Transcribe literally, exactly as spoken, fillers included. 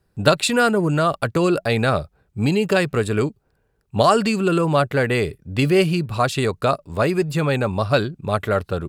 దక్షిణాన ఉన్న అటోల్ అయిన మినికాయ్ ప్రజలు మాల్దీవులలో మాట్లాడే దివేహి భాష యొక్క వైవిధ్యమైన మహల్ మాట్లాడతారు.